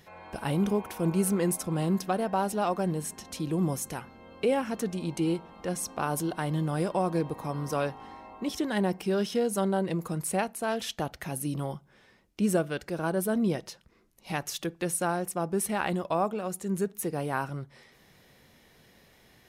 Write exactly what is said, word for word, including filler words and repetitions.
Beeindruckt von diesem Instrument war der Basler Organist Thilo Muster. Er hatte die Idee, dass Basel eine neue Orgel bekommen soll. Nicht in einer Kirche, sondern im Konzertsaal Stadtcasino. Dieser wird gerade saniert. Herzstück des Saals war bisher eine Orgel aus den siebziger Jahren.